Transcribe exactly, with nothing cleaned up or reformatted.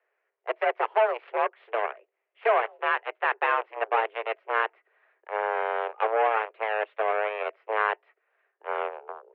It's, it's a holy smoke story. Sure, it's not, it's not balancing the budget. It's not uh, a war on terror story. It's not... Uh,